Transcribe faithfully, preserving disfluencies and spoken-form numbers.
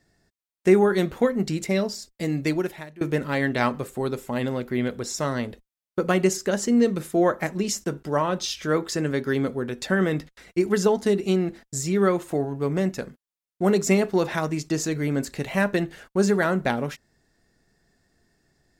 They were important details, and they would have had to have been ironed out before the final agreement was signed. But by discussing them before at least the broad strokes in an agreement were determined, it resulted in zero forward momentum. One example of how these disagreements could happen was around battleships.